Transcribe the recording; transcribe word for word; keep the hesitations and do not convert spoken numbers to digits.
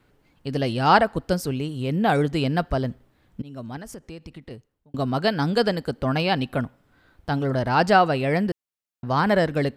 இதில் யாரை குத்தம் சொல்லி என்ன அழுது என்ன பலன்? நீங்கள் மனசை தேத்திக்கிட்டு உங்கள் மகன் அங்கதனுக்கு துணையாக நிற்கணும். தங்களோட ராஜாவை இழந்து வானரர்களுக்கு